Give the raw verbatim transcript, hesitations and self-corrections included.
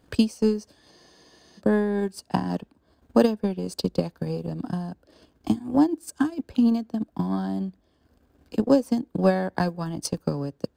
pieces, birds, add whatever it is to decorate them up. And once I painted them on, it wasn't where I wanted to go with the